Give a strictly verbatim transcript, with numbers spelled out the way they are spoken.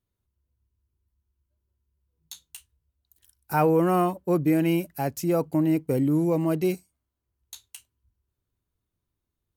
Àwòrán obìnrin àti ọkùnrin pẹ̀lú ọmọdé.